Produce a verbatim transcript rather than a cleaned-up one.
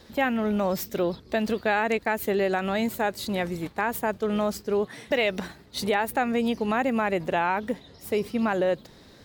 Anul nostru, pentru că are casele la noi în sat și ne-a vizitat satul nostru, trebuie. Și de asta am venit cu mare, mare drag să-i fim alături.